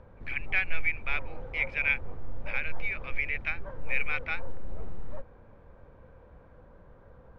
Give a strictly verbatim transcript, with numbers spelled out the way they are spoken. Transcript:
घण्टा नवीन बाबु एकजना भारतीय अभिनेता, निर्माता